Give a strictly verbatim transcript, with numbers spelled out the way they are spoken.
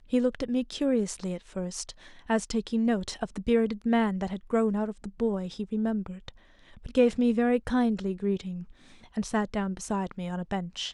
He looked at me curiously at first, as taking note of the bearded man that had grown out of the boy he remembered, but gave me very kindly greeting, and sat down beside me on a bench.